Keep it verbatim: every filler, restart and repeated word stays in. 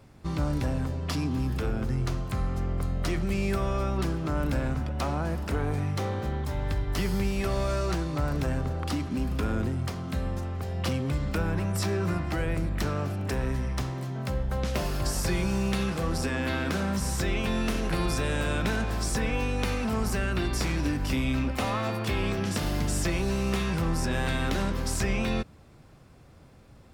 My lamp, keep me burning. Give me oil in my lamp, I pray. Give me oil in my lamp, keep me burning. Keep me burning till the break of day. Sing Hosanna, sing Hosanna, sing Hosanna to the King of Kings. Sing Hosanna, sing